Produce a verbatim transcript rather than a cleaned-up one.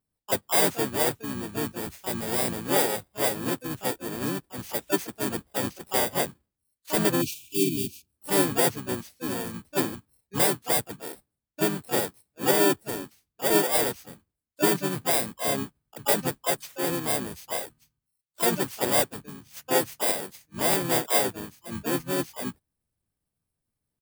But also welcome the visitors from around the world who are looking for a new and sophisticated place to call home. Some of these fees for residents here include Nate Zuckerberg, Tim Cook, Larry Page, Barry Ellison, Susan Huang, and a bunch of Oxford minus sites. Tons of celebrities, sports stars, minor artists, and business and